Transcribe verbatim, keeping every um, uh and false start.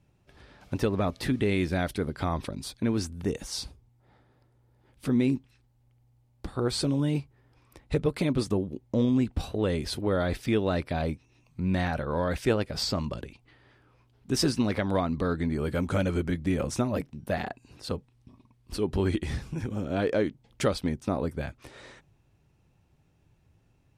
until about two days after the conference. And it was this. For me, personally, Hippocamp is the only place where I feel like I matter or I feel like a somebody. This isn't like I'm Ron Burgundy, like I'm kind of a big deal. It's not like that. So, so please, I, I trust me, it's not like that.